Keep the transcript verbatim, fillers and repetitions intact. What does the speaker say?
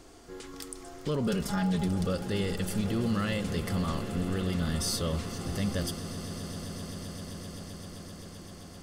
A little bit of time to do, but they, if you do them right, they come out really nice, so I think that's